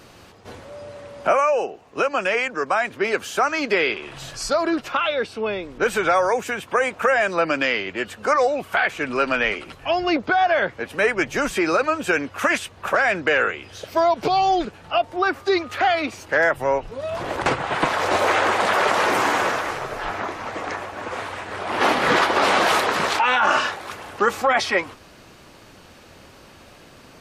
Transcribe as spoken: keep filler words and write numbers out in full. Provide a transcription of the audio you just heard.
Hello! Lemonade reminds me of sunny days. So do tire swings. This is our Ocean Spray Cran Lemonade. It's good old-fashioned lemonade. Only better! It's made with juicy lemons and crisp cranberries. For a bold, uplifting taste. Careful. Ah! Refreshing.